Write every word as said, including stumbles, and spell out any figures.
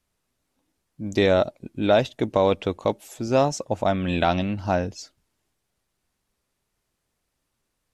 Der leicht gebaute Kopf saß auf einem langen Hals.